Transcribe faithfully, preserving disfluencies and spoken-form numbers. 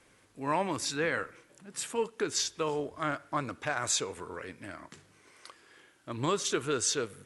We're almost there. Let's focus, though, on the Passover right now. Uh, most of us have